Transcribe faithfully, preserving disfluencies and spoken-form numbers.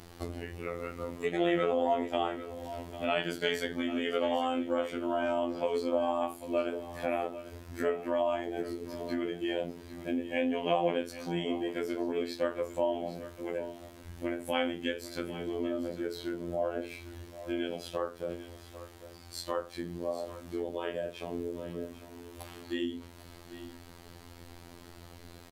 You can leave it a long time. And I just basically leave it on, brush it around, hose it off, let it kind of drip dry, and then do it again. And, and you'll know when it's clean because it'll really start to foam when it, when it finally gets to the aluminum and gets through the varnish. Then it'll start to start to uh, do a light etch on the, the